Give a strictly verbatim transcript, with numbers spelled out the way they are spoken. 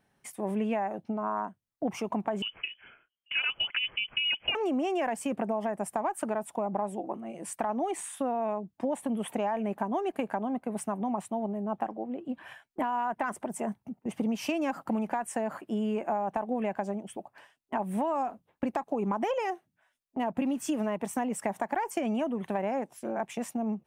влияют на общую композицию. Тем не менее, Россия продолжает оставаться городской образованной страной с постиндустриальной экономикой, экономикой в основном основанной на торговле и а, транспорте, то есть перемещениях, коммуникациях и а, торговле и оказании услуг. В, при такой модели а, примитивная персоналистская автократия не удовлетворяет общественным